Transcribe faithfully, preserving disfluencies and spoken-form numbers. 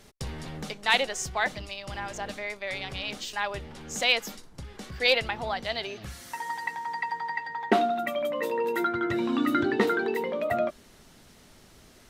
ignited a spark in me when I was at a very, very young age. And I would say it's created my whole identity.